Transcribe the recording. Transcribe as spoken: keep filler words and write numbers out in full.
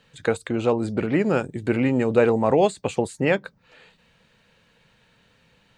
как раз таки уезжал из Берлина, и в Берлине ударил мороз, пошел снег.